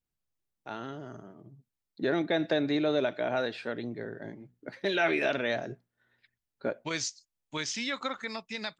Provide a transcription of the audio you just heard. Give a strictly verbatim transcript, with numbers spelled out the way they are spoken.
Ah, yo nunca entendí lo de la caja de Schrödinger en, en la vida real. Ca- Pues, pues sí, yo creo que no tiene